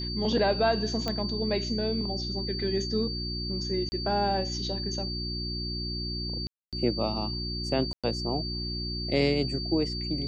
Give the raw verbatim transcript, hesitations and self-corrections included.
manger là-bas deux cent cinquante euros maximum en se faisant quelques restos. Donc c'est, c'est pas si cher que ça. Ok, bah, c'est intéressant. Et du coup, est-ce qu'il